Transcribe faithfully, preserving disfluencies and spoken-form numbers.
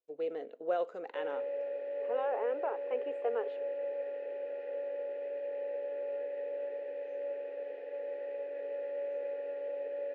women. Welcome, Anna. Hello, Amber. Thank you so much.